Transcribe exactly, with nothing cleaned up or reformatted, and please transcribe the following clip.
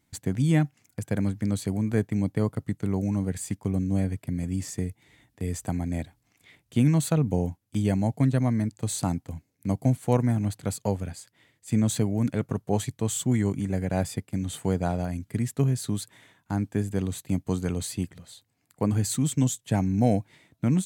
Este día estaremos viendo segunda de Timoteo capítulo uno versículo nueve, que me dice de esta manera: quien nos salvó y llamó con llamamiento santo, no conforme a nuestras obras, sino según el propósito suyo y la gracia que nos fue dada en Cristo Jesús antes de los tiempos de los siglos. Cuando Jesús nos llamó, no nos